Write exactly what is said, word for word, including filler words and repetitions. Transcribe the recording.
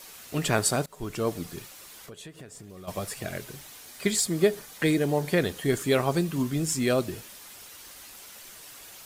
اون چند ساعت کجا بوده؟ با چه کسی ملاقات کرده؟ کریس میگه غیر ممکنه، توی فیرهاون دوربین زیاده.